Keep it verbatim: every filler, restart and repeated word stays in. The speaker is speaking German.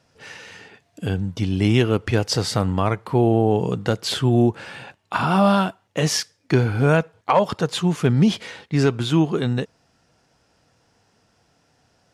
ähm, die Lehre Piazza San Marco dazu. Aber es gehört auch dazu für mich dieser Besuch in